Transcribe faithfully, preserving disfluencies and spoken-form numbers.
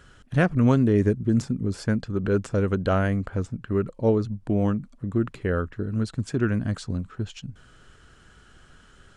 It happened one day that Vincent was sent to the bedside of a dying peasant who had always borne a good character and was considered an excellent Christian.